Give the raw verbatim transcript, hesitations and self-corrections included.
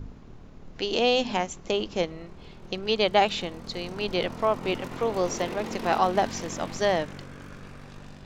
P A has taken immediate action to immediate appropriate approvals and rectify all lapses observed.